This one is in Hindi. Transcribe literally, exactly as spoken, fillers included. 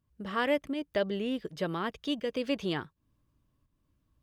भारत में तब्लीग़ जमात की गतिविधियाँ।